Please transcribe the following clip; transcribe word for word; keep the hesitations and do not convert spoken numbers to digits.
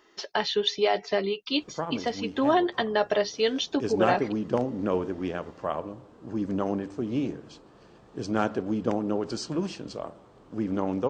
associats a líquids i se situen en depressions topogràfiques.